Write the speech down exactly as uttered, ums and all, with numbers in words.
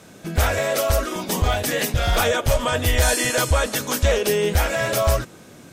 Kaya pomani alira panchi kuchere.